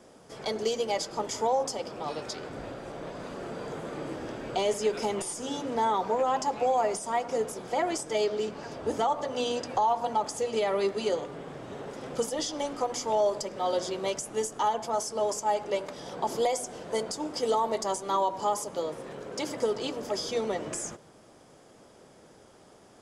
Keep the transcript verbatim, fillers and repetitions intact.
and leading-edge control technology. As you can see now, Murata Boy cycles very stably without the need of an auxiliary wheel. Positioning control technology makes this ultra-slow cycling of less than two kilometers an hour possible, difficult even for humans.